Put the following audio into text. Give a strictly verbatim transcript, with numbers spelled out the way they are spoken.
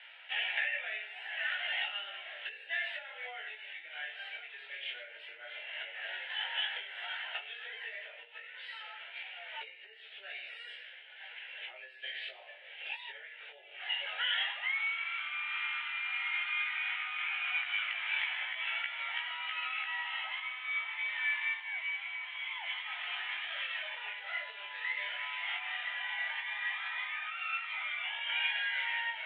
Anyways, um, this next song we want to do for you guys, let me just make sure it's the right one. Yeah. I'm just going to say a couple things. In this place, on this next song, it's very cold.